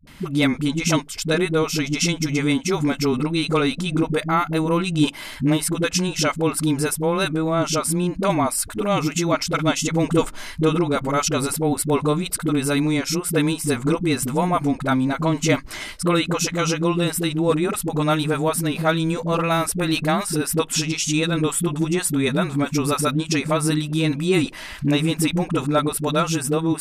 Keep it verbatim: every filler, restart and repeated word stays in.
Biegiem pięćdziesiąt cztery do sześćdziesięciu dziewięciu w meczu drugiej kolejki grupy A Euroligi. Najskuteczniejsza w polskim zespole była Jasmine Thomas, która rzuciła czternaście punktów. To druga porażka zespołu z Polkowic, który zajmuje szóste miejsce w grupie z dwoma punktami na koncie. Z kolei koszykarze Golden State Warriors pokonali we własnej hali New Orleans Pelicans sto trzydzieści jeden do stu dwudziestu jeden w meczu zasadniczej fazy Ligi N B A. Najwięcej punktów dla gospodarzy zdobył